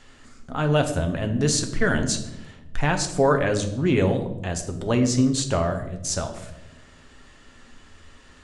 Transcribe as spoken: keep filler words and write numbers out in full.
I left them, and this appearance passed for as real as the blazing star itself.